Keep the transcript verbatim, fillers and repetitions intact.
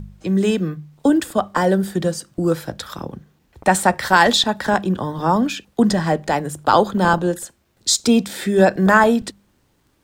im Leben und vor allem für das Urvertrauen. Das Sakralchakra in Orange unterhalb deines Bauchnabels steht für Neid,